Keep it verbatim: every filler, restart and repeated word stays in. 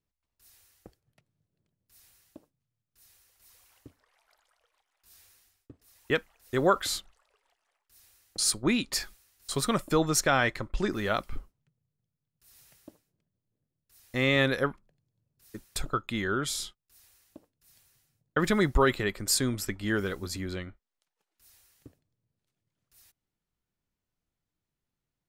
Yep, it works. Sweet. So it's going to fill this guy completely up. And it, it took our gears. Every time we break it, it consumes the gear that it was using.